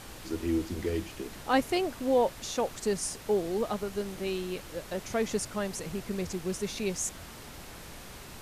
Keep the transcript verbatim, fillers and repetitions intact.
that he was engaged in. I think what shocked us all, other than the atrocious crimes that he committed, was the sheer